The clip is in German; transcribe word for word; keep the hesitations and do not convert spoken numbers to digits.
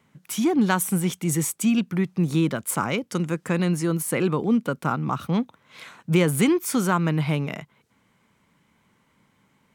Tieren lassen sich diese Stilblüten jederzeit und wir können sie uns selber untertan machen. Wer Sinnzusammenhänge